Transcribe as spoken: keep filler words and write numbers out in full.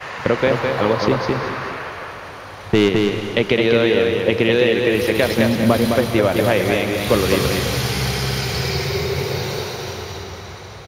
Creo que algo así, sí. Sí, he querido ir, he querido ir, que dice que hacen varios festivales ahí bien coloridos.